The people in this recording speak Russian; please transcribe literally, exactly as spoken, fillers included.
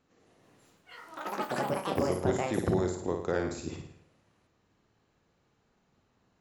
запусти поиск вакансий